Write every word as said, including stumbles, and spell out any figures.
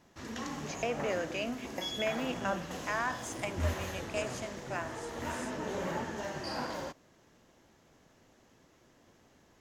J Building has many of the arts and communication classes.